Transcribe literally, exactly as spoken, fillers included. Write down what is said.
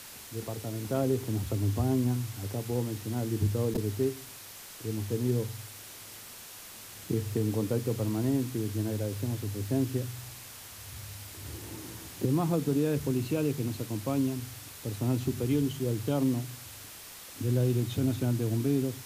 departamentales que nos acompañan. Acá puedo mencionar al diputado L P T, que hemos tenido este, un contacto permanente y a quien agradecemos su presencia. Demás autoridades policiales que nos acompañan, personal superior y subalterno de la Dirección Nacional de Bomberos,